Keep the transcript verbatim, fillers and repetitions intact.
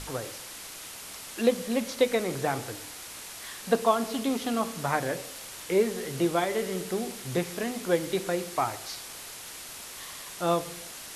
wise. Let, let's take an example. The Constitution of Bharat is divided into different twenty-five parts. Uh,